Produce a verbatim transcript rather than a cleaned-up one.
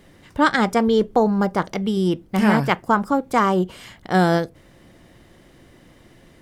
เพราะอาจจะมีปมมาจากอดีตนะคะจากความเข้าใจ